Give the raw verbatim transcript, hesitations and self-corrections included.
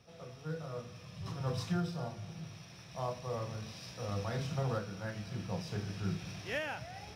Uh, an obscure song off uh, uh, my instrumental record in ninety-two called Sacred Truth. Yeah!